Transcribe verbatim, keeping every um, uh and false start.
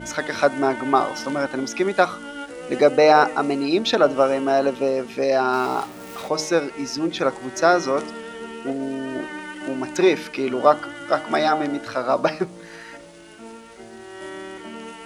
משחק אחד מהגמר. זאת אומרת, אני מסכים איתך לגבי המניעים של הדברים האלה, והחוסר איזון של הקבוצה הזאת הוא, הוא מטריף, כאילו רק, רק מיאמי מתחרה בהם.